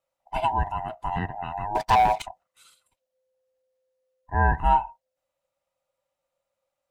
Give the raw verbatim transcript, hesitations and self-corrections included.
Voy a guardar el poder, me gusta mucho.